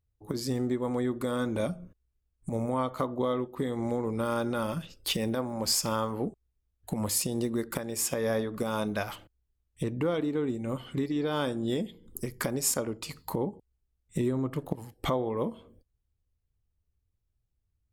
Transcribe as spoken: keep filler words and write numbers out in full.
okuzimbibwa mu Uganda mu mwaka gwa lukumi mu lunaana kyenda mu musanvu ku musingi gw'ekkanisa ya Uganda. Eddwaliro lino liriraanye ekkanisa Lutikko ey'omutukuvu Pawulo